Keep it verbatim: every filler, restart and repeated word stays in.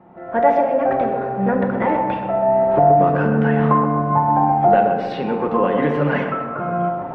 私がいなくてもなんとかなるって。分かったよ。だが死ぬことは許さない。